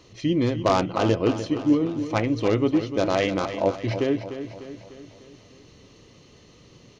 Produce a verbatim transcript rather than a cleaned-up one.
Viehne waren alle Holzfiguren fein säuberlich der Reihe nach aufgestellt